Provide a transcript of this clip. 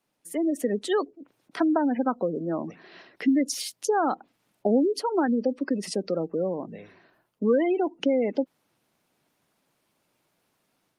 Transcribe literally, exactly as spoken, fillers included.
에스엔에스를 쭉 탐방을 해 봤거든요. 네. 근데 진짜 엄청 많이 떡볶이를 드셨더라고요. 네. 왜 이렇게 떡